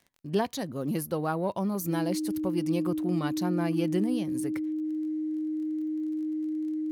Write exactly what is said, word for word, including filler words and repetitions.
Dlaczego nie zdołało ono znaleźć odpowiedniego tłumacza na jedyny język?